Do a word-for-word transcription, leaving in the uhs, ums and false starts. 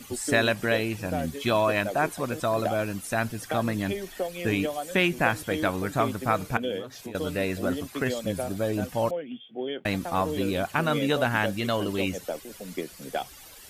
celebrate and enjoy, and that's what it's all about. And Santa's coming, and the faith aspect of it. We were talking to Father Pat the other day as well. For Christians, it's a very important time of the year. And on the other hand, you know, Louise,